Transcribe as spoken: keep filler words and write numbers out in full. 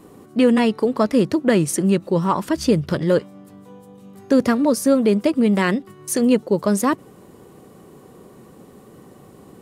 Điều này cũng có thể thúc đẩy sự nghiệp của họ phát triển thuận lợi. Từ tháng một Dương đến Tết Nguyên đán, sự nghiệp của con giáp